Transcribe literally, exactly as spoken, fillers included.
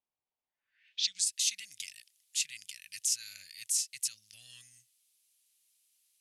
She was. She didn't get it. She didn't get it. It's a. It's. It's a long.